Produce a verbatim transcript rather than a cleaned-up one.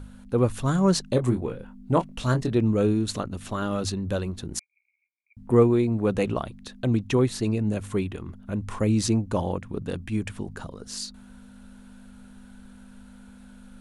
There were flowers everywhere, not planted in rows like the flowers in Bellington, growing where they liked and rejoicing in their freedom and praising God with their beautiful colors.